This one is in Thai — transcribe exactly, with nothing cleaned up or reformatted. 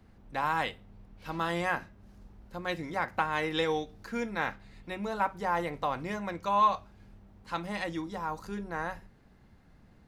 ได้ทำไมอ่ะทำไมถึงอยากตายเร็วขึ้นน่ะในเมื่อรับยาอย่างต่อเนื่องมันก็ทำให้อายุยาวขึ้นนะ